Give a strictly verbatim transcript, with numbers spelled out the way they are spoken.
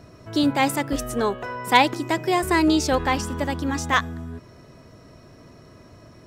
菌対策室の佐伯拓也さんに紹介していただきました。